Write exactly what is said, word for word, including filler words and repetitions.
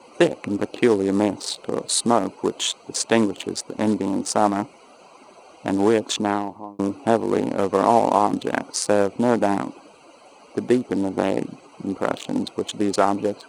thick and peculiar mist or smoke which distinguishes the Indian summer, and which now hung heavily over all objects, served no doubt to deepen the vague impressions which these objects